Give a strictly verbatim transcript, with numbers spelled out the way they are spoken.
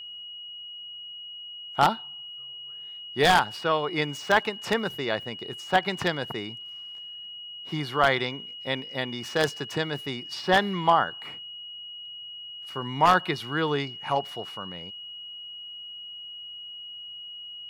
Huh? Yeah, so in Second Timothy, I think, it's Second Timothy, he's writing, and, and he says to Timothy, send Mark, for Mark is really helpful for me.